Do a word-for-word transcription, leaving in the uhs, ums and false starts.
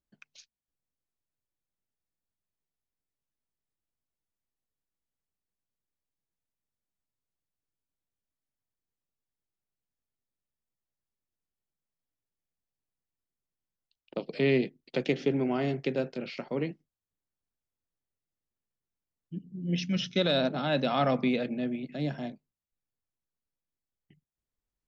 طب ايه، فاكر فيلم معين كده ترشحه لي؟ مش مشكلة، عادي، عربي أجنبي أي حاجة.